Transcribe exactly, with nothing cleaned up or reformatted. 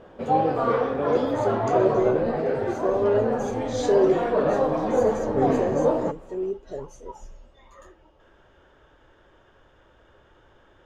These included florins, shillings, sixpences, and threepences.